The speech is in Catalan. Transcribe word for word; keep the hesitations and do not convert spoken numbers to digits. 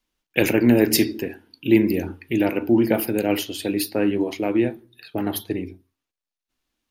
El Regne d'Egipte, l'Índia i la República Federal Socialista de Iugoslàvia es van abstenir.